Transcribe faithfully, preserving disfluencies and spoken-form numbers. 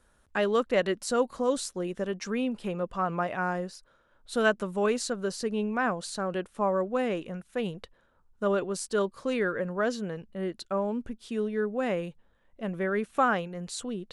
I looked at it so closely that a dream came upon my eyes, so that the voice of the singing mouse sounded far away and faint, though it was still clear and resonant in its own peculiar way, and very fine and sweet.